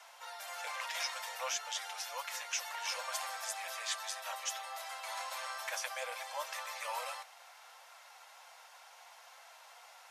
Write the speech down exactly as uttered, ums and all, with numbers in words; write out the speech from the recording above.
Εμπλουτίζουμε τη γνώση μας για το Θεό και θα εξοπλιζόμαστε με τις διαθέσιμες δυνάμεις Του. Κάθε μέρα λοιπόν την ίδια ώρα